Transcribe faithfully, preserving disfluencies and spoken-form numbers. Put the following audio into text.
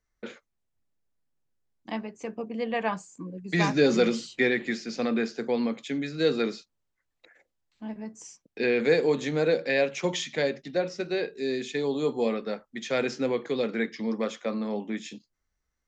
Evet, yapabilirler aslında. Güzel Biz de yazarız fikirmiş. gerekirse sana destek olmak için biz de yazarız. Evet. Ee, ve o CİMER'e eğer çok şikayet giderse de e, şey oluyor bu arada. Bir çaresine bakıyorlar direkt Cumhurbaşkanlığı olduğu için.